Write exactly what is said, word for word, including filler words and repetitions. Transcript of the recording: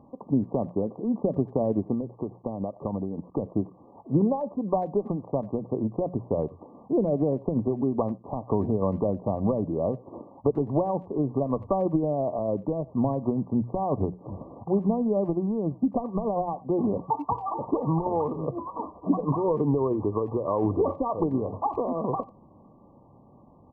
New subjects. Each episode is a mixture of stand-up comedy and sketches, united by different subjects for each episode. You know, there are things that we won't tackle here on daytime radio, but there's wealth, Islamophobia, uh, death, migrants, and childhood. We've known you over the years. You don't mellow out, do you? I get more, get more annoyed as I get older. What's up with you? Oh.